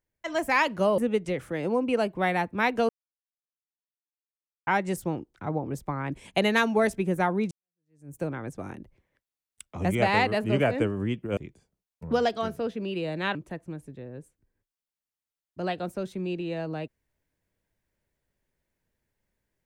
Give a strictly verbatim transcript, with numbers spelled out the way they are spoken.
Listen, I go. It's a bit different. It won't be like right after my go. I just won't. I won't respond, and then I'm worse because I'll read and still not respond. Oh, That's bad. The, That's you got the read. Uh, well, like on social media, not text messages, but like on social media, like